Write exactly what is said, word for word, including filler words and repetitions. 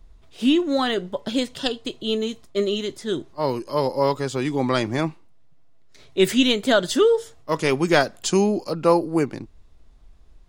He wanted his cake to eat it and eat it too. Oh, oh, okay. So you gonna blame him? If he didn't tell the truth? Okay, we got two adult women